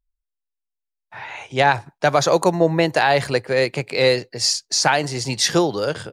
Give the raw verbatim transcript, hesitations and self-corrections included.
Ja, daar was ook een moment eigenlijk. eh, Kijk, eh, S- Sainz is niet schuldig.